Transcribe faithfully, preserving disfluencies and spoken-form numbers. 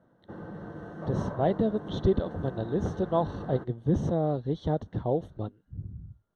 Des Weiteren steht auf meiner Liste noch ein gewisser Richard Kaufmann.